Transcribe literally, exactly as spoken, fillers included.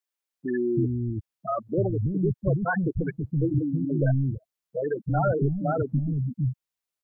to uh, build a traditional practice that is completely new. Right? It's not a, it's not a